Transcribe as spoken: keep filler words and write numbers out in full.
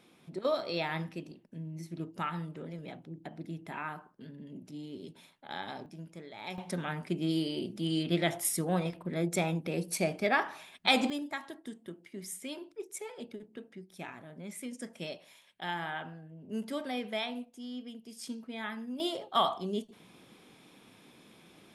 e anche di- mh, sviluppando le mie ab- abilità mh, di, eh, di intelletto, ma anche di, di relazione con la gente, eccetera, è diventato tutto più semplice e tutto più chiaro, nel senso che ehm, intorno ai venti venticinque anni ho iniziato